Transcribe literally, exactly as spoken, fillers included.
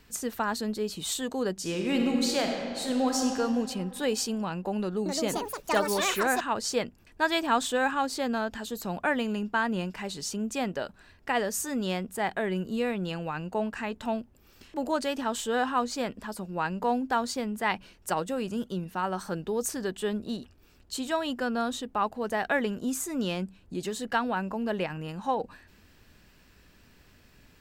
次发生这起事故的捷运路线是墨西哥目前最新完工的路线，叫做十二号线。那这条十二号线呢，它是从二零零八年开始兴建的，盖了四年，在二零一二年完工开通。不过这条十二号线它从完工到现在早就已经引发了很多次的争议，其中一个呢是包括在二零一四年，也就是刚完工的两年后，